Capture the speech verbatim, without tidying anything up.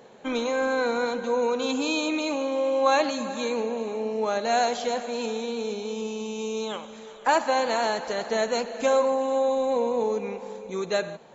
من دونه من ولي ولا شفيع أفلا تتذكرون يدبر